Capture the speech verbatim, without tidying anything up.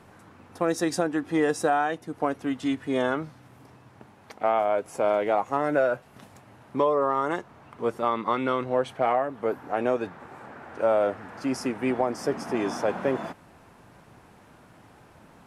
twenty-six hundred P S I, two point three G P M. Uh, it's uh, got a Honda motor on it with um, unknown horsepower, but I know the uh, G C V one sixty is, I think,